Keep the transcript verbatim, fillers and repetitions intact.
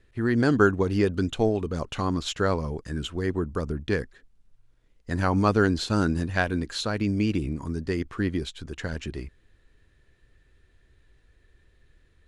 He remembered what he had been told about Tom Ostrello and his wayward brother Dick, and how mother and son had had an exciting meeting on the day previous to the tragedy.